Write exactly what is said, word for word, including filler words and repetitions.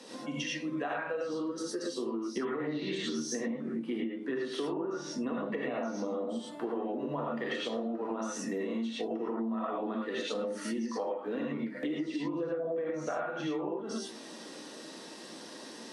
e de cuidar das outras pessoas. Eu registro sempre que pessoas não têm as mãos por alguma questão, por um acidente ou por uma, alguma questão física, orgânica. Esse uso é compensado de outros